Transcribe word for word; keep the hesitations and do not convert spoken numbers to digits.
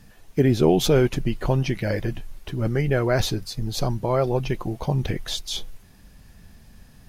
It is also to be conjugated to amino acids in some biological contexts.